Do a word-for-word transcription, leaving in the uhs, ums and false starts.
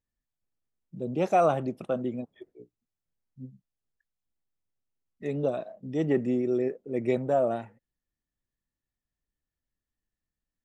Dan dia kalah di pertandingan itu. Hmm. Ya enggak, dia jadi le legenda lah.